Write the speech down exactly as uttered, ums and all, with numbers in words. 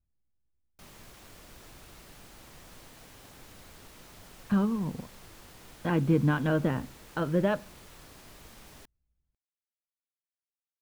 Oh, I did not know that. Oh, but that